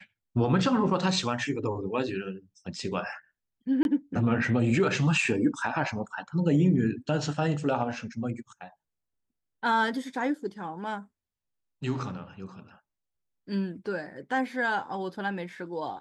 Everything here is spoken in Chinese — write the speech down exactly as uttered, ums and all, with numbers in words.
我们教授说他喜欢吃一个豆子，我也觉得很奇怪。那么什么鱼什么鳕鱼排还是什么排？他那个英语单词翻译出来好像是什么鱼排，啊，就是炸鱼薯条嘛。有可能，有可能。嗯，对，但是呃我从来没吃过，